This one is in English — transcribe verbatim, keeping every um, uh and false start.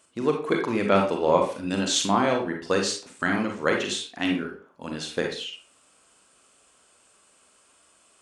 He looked quickly about the loft, and then a smile replaced the frown of righteous anger on his face.